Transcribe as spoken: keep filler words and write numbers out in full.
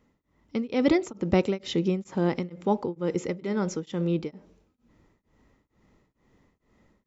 And the evidence of the backlash against her and walkover is evident on social media.